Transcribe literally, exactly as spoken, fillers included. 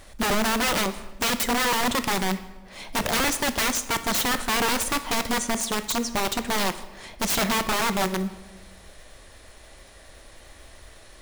no matter if they two were all together. If Ellerslie guessed that the chauffeur must have had his instructions where to drive, if she had none given.